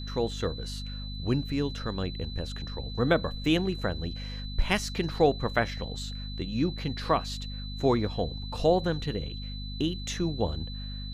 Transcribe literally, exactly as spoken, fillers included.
control service, Winfield Termite and Pest Control. Remember, family-friendly pest control professionals that you can trust for your home. Call them today, eight two one,